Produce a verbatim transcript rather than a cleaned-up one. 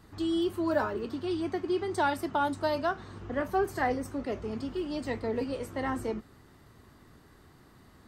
T four आ रही है, ठीक है। ये तकरीबन चार से पाँच का आएगा, रफल स्टाइल इसको कहते हैं, ठीक है। ये चेक कर लो, ये इस तरह से